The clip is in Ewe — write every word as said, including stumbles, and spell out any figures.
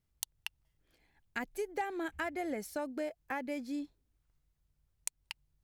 Ati dama aɖe le sɔgbe aɖe dzi.